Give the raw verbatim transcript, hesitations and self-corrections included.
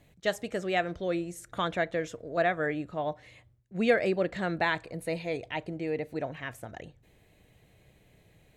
just because we have employees, contractors, whatever you call, we are able to come back and say, hey, I can do it if we don't have somebody.